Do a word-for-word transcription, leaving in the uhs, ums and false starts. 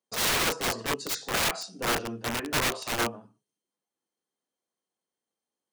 Sales dels grups escolars de l'Ajuntament de Barcelona.